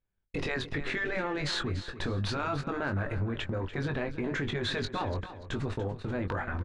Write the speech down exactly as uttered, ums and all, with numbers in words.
It is peculiarly sweet to observe the manner in which Melchizedek introduces God to the thoughts of Abraham.